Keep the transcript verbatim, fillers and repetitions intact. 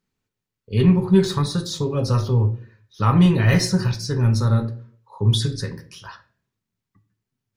Энэ бүхнийг сонсож суугаа залуу ламын айсан харцыг анзаараад хөмсөг зангидлаа.